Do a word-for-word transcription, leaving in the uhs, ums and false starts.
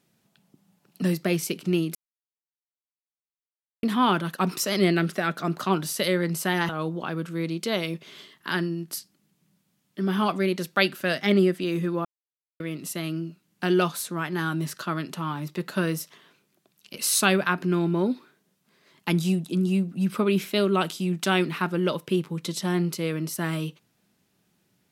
those basic needs. It's hard. Like, I'm sitting here and I'm thinking, I can't just sit here and say oh, what I would really do. And, and my heart really does break for any of you who are experiencing a loss right now in this current times, because it's so abnormal. And you and you, you probably feel like you don't have a lot of people to turn to and say,